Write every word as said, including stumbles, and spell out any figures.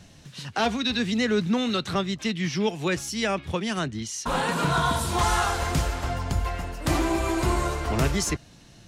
À vous de deviner le nom de notre invité du jour. Voici un premier indice. Mon indice est